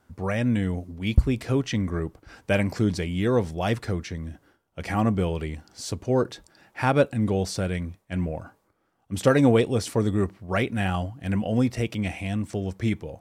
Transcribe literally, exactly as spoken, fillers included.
brand new weekly coaching group that includes a year of live coaching, accountability, support, habit and goal setting, and more. I'm starting a waitlist for the group right now, and I'm only taking a handful of people.